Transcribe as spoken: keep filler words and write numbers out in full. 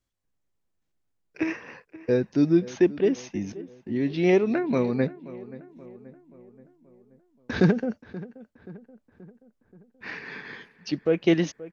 É tudo que você precisa. E o dinheiro na mão, né? Tipo aqueles